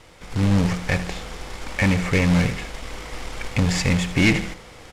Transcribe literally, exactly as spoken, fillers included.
move at any frame rate in the same speed.